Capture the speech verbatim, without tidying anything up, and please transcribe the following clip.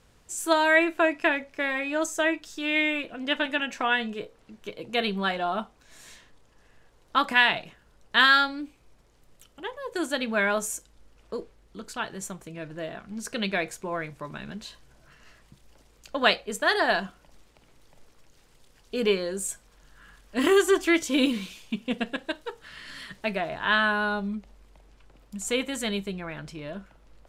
Sorry, Fokoko. You're so cute. I'm definitely going to try and get, get get him later. Okay. Um, I don't know if there's anywhere else. Oh, looks like there's something over there. I'm just going to go exploring for a moment. Oh, wait. Is that a... It is. It's a Dratini. Okay. Um, let's see if there's anything around here.